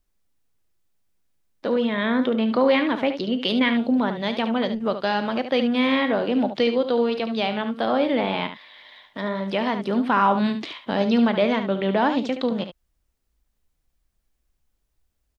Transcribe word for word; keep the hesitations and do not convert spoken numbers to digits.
Tôi hả, tôi đang cố gắng là phát triển cái kỹ năng của mình ở trong cái lĩnh vực ờ, marketing á, rồi cái mục tiêu của tôi trong vài năm tới là à, trở thành trưởng phòng. Ờ, nhưng mà để làm được điều đó thì chắc tôi nghĩ